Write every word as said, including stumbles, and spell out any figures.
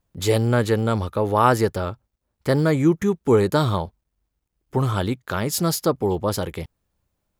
जेन्ना जेन्ना म्हाका वाज येता तेन्ना यूट्यूब पळयतां हांव, पूण हालीं कांयच नासता पळोवपासारकें.